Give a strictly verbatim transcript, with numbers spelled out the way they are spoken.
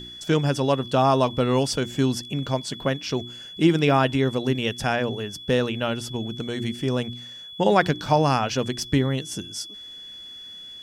This film has a lot of dialogue, but it also feels inconsequential. Even the idea of a linear tale is barely noticeable, with the movie feeling more like a collage of experiences.